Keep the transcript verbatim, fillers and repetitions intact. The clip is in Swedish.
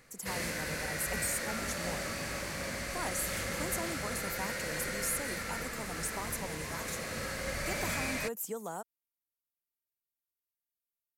Italian rubber bags, and so much more. Plus, Quince only works with factories that use safe, ethical, and responsible manufacturing. Get the high-end goods you'll love